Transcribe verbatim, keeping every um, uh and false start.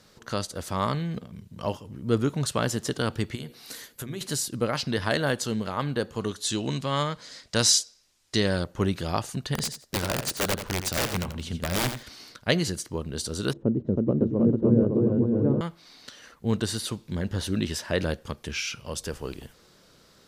Podcast erfahren, auch über Wirkungsweise et cetera pp. Für mich das überraschende Highlight so im Rahmen der Produktion war, dass der Polygraphentest bereits bei der Polizei, wenn auch nicht in Bayern, eingesetzt worden ist. Also das fand ich ganz spannend. Das war mir vorher nicht klar. Und das ist so mein persönliches Highlight praktisch aus der Folge.